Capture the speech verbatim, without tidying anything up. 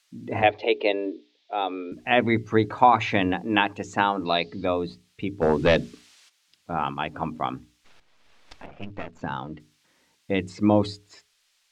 have taken um, every precaution not to sound like those people that um, I come from. I hate that sound. It's most